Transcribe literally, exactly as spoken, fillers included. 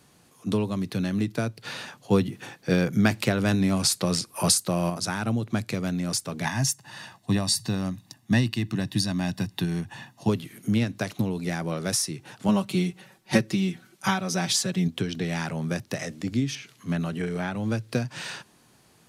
dolog, amit ön említett, hogy meg kell venni azt az, azt az áramot, meg kell venni azt a gázt, hogy azt melyik épület üzemeltető, hogy milyen technológiával veszi. Van, aki heti árazás szerint tőzsdei áron vette eddig is, mert nagyon jó áron vette.